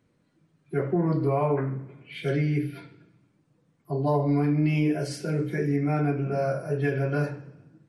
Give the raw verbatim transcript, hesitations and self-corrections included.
يقول الدعاء الشريف: اللهم إني أسألك إيمانا لا أجل له